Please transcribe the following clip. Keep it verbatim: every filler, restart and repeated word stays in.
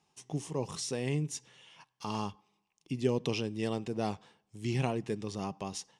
v kufroch Saints a ide o to, že nielen teda vyhrali tento zápas,